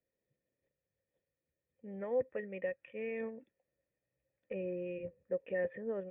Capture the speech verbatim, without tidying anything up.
No, pues mira que eh, lo que hacen los